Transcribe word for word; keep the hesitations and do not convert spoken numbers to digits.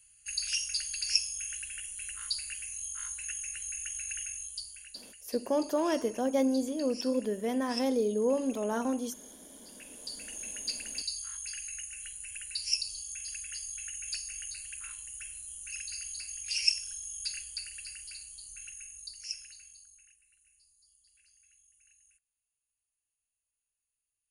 Ce canton était organisé autour de Venarey-lès-Laumes dans l'arrondissement.